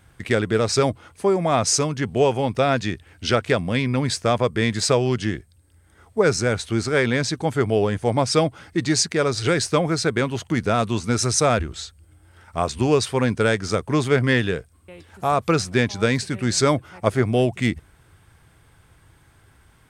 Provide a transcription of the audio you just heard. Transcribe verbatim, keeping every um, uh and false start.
que a liberação foi uma ação de boa vontade, já que a mãe não estava bem de saúde. O exército israelense confirmou a informação e disse que elas já estão recebendo os cuidados necessários. As duas foram entregues à Cruz Vermelha. A presidente da instituição afirmou que